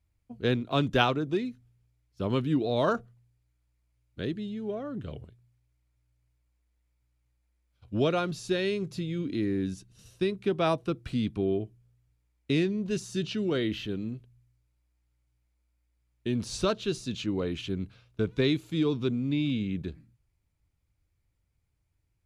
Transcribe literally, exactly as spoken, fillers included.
And undoubtedly, some of you are. Maybe you are going. What I'm saying to you is think about the people in the situation, in such a situation that they feel the need